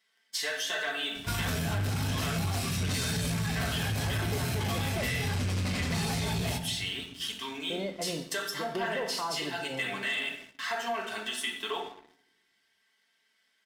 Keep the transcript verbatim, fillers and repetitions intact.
지하 주차장이 없이 기둥이 직접 상판을 지지하기 때문에 하중을 견딜 수 있도록